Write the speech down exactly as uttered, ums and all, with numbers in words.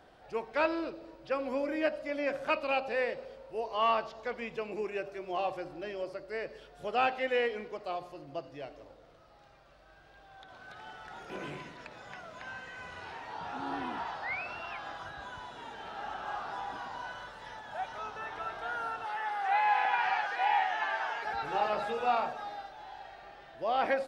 जो कल जमहूरियत के लिए खतरा थे वो आज कभी जमहूरियत के मुहाफिज नहीं हो सकते। खुदा के लिए इनको तहफ़्फ़ुज़ मत दिया करो। हमारा सूबा वाहिद